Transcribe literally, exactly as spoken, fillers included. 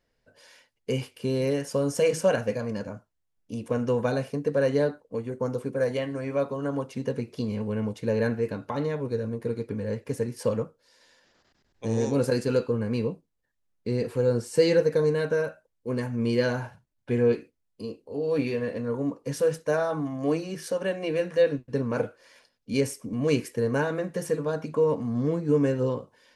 Es que son seis horas de caminata. Y cuando va la gente para allá, o yo cuando fui para allá, no iba con una mochilita pequeña, con una mochila grande de campaña, porque también creo que es primera vez que salí solo. Eh, Bueno, salí solo con un amigo. Eh, fueron seis horas de caminata, unas miradas, pero y- uy, en, en algún, eso está muy sobre el nivel del, del mar. Y es muy extremadamente selvático, muy húmedo.